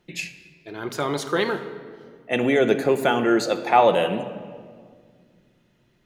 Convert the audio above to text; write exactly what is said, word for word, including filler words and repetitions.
And I'm Thomas Kramer. And we are the co-founders of Paladin.